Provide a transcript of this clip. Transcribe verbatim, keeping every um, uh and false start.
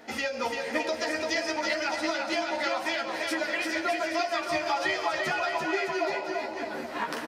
Diciendo, entonces entiende por qué me la suda el tiempo que lo hacían. Si la crisis no me falta, si el Madrid va a echar a comunismo.